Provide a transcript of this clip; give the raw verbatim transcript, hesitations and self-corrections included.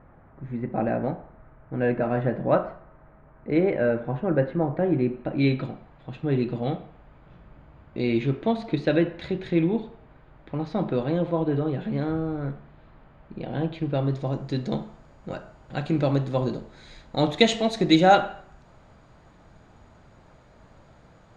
que je vous ai parlé avant. On a le garage à droite. Et euh, franchement, le bâtiment en taille, il est, pas, il est grand. Franchement, il est grand. Et je pense que ça va être très très lourd. Pour l'instant, on peut rien voir dedans. Il n'y a rien... Il n'y a rien qui nous permet de voir dedans. Ouais, rien qui nous permet de voir dedans. En tout cas, je pense que déjà...